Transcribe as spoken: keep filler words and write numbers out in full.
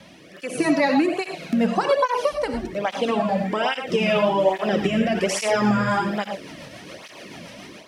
que sean realmente mejores para la gente. Me imagino como un parque o una tienda que sea más...